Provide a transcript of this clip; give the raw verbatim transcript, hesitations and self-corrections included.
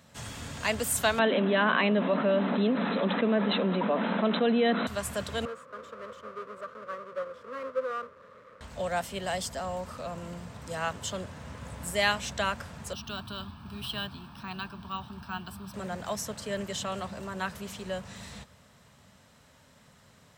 Ein bis zweimal im Jahr eine Woche Dienst und kümmert sich um die Box. Kontrolliert, was da drin ist. Manche Menschen legen Sachen rein, die da nicht hineingehören. Oder vielleicht auch ähm, ja, schon sehr stark zerstörte Bücher, die keiner gebrauchen kann. Das muss man dann aussortieren. Wir schauen auch immer nach, wie viele